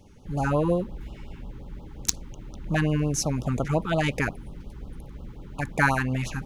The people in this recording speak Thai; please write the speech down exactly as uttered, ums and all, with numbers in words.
แล้วมันส่งผลกระทบอะไรกับอาการไหมครับ